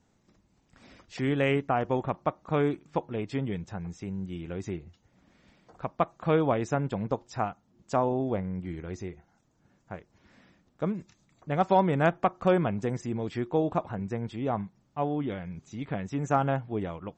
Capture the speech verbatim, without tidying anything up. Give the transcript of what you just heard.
署理大埔及北區福利專員陳善儀女士及北區衛生總督察周穎如女士。係咁，另一方面呢，北區民政事務處高級行政主任歐陽子強先生呢，會由六